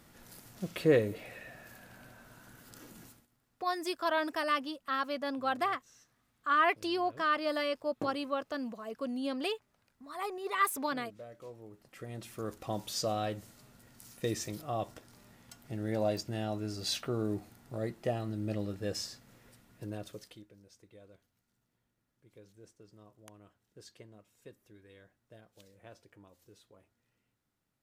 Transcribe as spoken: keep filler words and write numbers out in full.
Okay. पञ्जीकरणका लागि आवेदन गर्दा आरटिओ कार्यालयको परिवर्तन भएको नियमले मलाई निराश बनाए। Back over with the transfer pump side facing up and realize now there's a screw right down the middle of this and that's what's keeping this together because this does not want to this cannot fit through there that way. It has to come out this way.